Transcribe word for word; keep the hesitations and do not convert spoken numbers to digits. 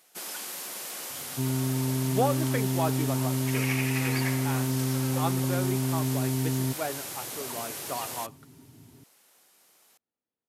One of the things why I do like about security is, and I'm very kind of like, this is when I feel like Die Hard